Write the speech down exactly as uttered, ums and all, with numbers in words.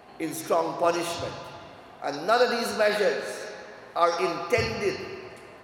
in strong punishment. And none of these measures are intended